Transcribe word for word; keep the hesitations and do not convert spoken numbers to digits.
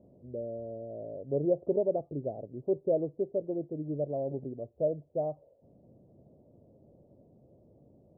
beh, non riesco proprio ad applicarvi. Forse è lo stesso argomento di cui parlavamo prima, senza